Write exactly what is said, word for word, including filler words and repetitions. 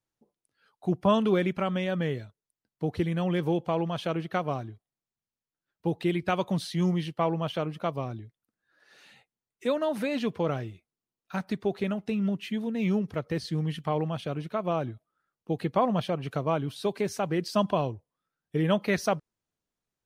culpando ele para meia meia, porque ele não levou o Paulo Machado de Carvalho, porque ele estava com ciúmes de Paulo Machado de Carvalho. Eu não vejo por aí, até porque não tem motivo nenhum para ter ciúmes de Paulo Machado de Carvalho, porque Paulo Machado de Carvalho só quer saber de São Paulo. Ele não quer saber